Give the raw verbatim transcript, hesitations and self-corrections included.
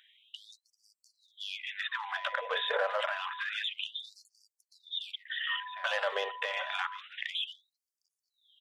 Y en este momento que pues eran alrededor de diez mil. Plenamente la